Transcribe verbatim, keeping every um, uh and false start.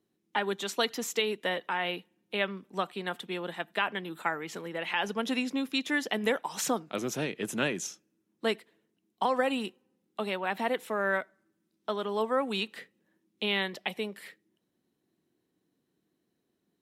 I would just like to state that I am lucky enough to be able to have gotten a new car recently that has a bunch of these new features, and they're awesome. I was going to say, it's nice. Like, already, okay, well, I've had it for a little over a week, and I think